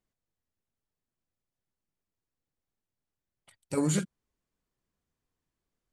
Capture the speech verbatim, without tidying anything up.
طب وشو